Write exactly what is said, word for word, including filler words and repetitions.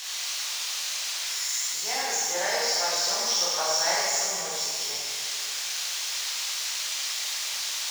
Я разбираюсь во всем, что касается музыки.